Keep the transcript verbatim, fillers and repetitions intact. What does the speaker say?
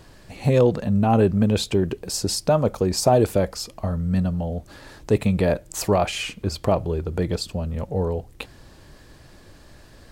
inhaled and not administered systemically, side effects are minimal. They can get thrush is probably the biggest one, you know, oral